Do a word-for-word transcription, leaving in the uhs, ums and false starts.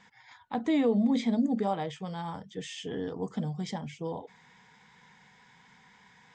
啊，对于我目前的目标来说呢，就是我可能会想说，